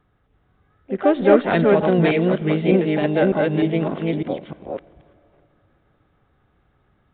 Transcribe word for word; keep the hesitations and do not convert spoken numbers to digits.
Because those are important way of raising the standard of living of people.